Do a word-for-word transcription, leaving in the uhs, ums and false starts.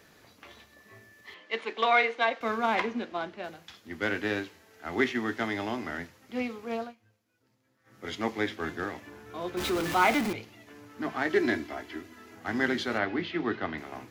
It's a glorious night for a ride, isn't it, Montana? You bet it is. I wish you were coming along, Mary. Do you really? But it's no place for a girl. Oh, but you invited me. No, I didn't invite you. I merely said I wish you were coming along.